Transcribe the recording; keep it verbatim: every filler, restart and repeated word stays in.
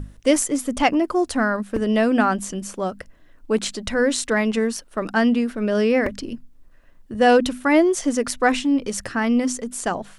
This is the technical term for the no-nonsense look, which deters strangers from undue familiarity, though to friends his expression is kindness itself.